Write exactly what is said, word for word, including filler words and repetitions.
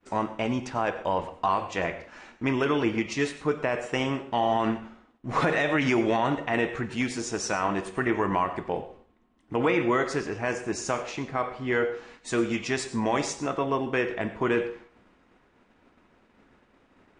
on any type of object. I mean, literally, you just put that thing on whatever you want and it produces a sound. It's pretty remarkable. The way it works is it has this suction cup here, so you just moisten it a little bit and put it